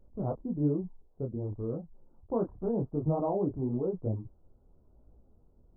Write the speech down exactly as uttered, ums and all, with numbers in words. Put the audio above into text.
Perhaps you do, said the Emperor, for experience does not always mean wisdom.